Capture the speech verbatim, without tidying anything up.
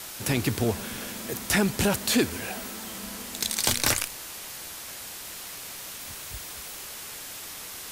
Jag tänker på temperatur.